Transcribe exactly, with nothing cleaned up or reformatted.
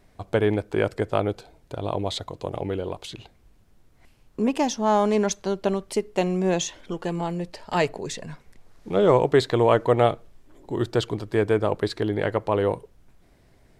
Perinnettä jatketaan nyt täällä omassa kotona omille lapsille. Mikä sinua on innostanut sitten myös lukemaan nyt aikuisena? No joo, opiskeluaikoina, kun yhteiskuntatieteitä opiskelin, niin aika paljon